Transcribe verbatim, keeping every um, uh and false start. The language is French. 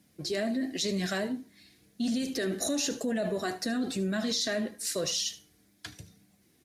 mondiale générale, il est un proche collaborateur du maréchal Foch.